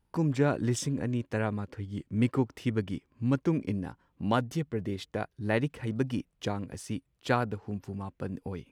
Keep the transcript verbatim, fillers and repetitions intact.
ꯀꯨꯝꯖꯥ ꯂꯤꯁꯤꯡ ꯑꯅꯤ ꯇꯔꯥꯃꯥꯊꯣꯏꯒꯤ ꯃꯤꯀꯣꯛ ꯊꯤꯕꯒꯤ ꯃꯇꯨꯡ ꯏꯟꯅ ꯃꯙ꯭ꯌ ꯄ꯭ꯔꯗꯦꯁꯇ ꯂꯥꯏꯔꯤꯛ ꯍꯩꯕꯒꯤ ꯆꯥꯡ ꯑꯁꯤ ꯆꯥꯗ ꯍꯨꯝꯐꯨ ꯃꯥꯄꯟ ꯑꯣꯏ꯫